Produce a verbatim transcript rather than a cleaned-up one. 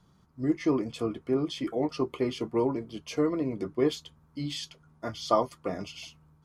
Mutual intelligibility also plays a role in determining the west, east, and south branches.